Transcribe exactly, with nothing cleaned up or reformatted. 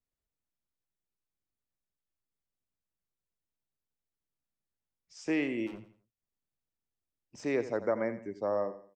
Sí, sí, exactamente. O sea,